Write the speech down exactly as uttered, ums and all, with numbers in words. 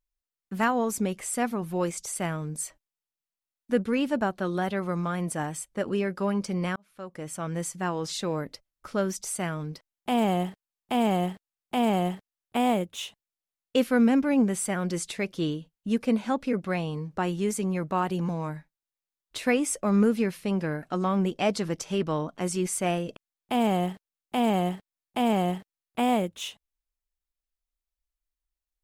Vowels make several voiced sounds. The brief about the letter reminds us that we are going to now focus on this vowel's short, closed sound. Eh, eh, eh, edge. If remembering the sound is tricky, you can help your brain by using your body more. Trace or move your finger along the edge of a table as you say, eh, eh, eh, edge.